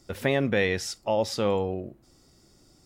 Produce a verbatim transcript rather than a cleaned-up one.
the fan base also